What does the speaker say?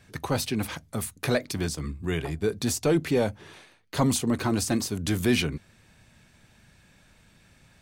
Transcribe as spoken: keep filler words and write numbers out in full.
the question of, of collectivism, really, that dystopia comes from a kind of sense of division.